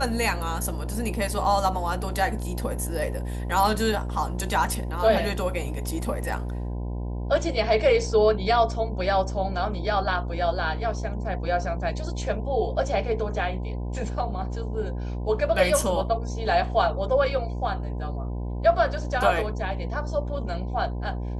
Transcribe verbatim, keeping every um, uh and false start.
分量啊什么，就是你可以说哦，老板我要多加一个鸡腿之类的，然后就是好你就加钱，然后他就会多给你一个鸡腿这样。而且你还可以说你要葱不要葱，然后你要辣不要辣，要香菜不要香菜，就是全部，而且还可以多加一点，知道吗？就是我可不可以用什么东西来换，我都会用换的，你知道吗？要不然就是叫他多加一点，他们说不能换，啊，